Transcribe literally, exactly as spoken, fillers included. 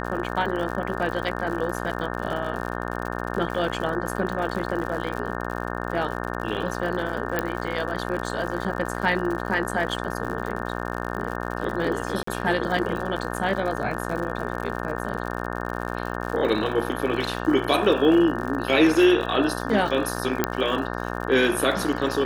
von Spanien oder Portugal direkt dann losfährt nach, äh, nach Deutschland. Das könnte man natürlich dann überlegen. Ja, ja. Das wäre eine, wär eine Idee. Aber ich würde, also ich habe jetzt keinen keinen Zeitstress unbedingt. Nee. Ich, meine, ich habe jetzt keine drei, vier Monate Zeit, aber so ein, zwei Monate habe ich auf jeden Fall Zeit. Boah, dann haben wir auf jeden Fall eine richtig coole Wanderung, Reise, alles drum und dran zusammen geplant. Äh, sagst du, du kannst noch